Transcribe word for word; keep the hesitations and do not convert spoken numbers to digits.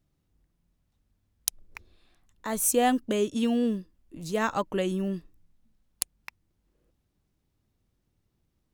Asian kpei iwuh via oklo iwuh.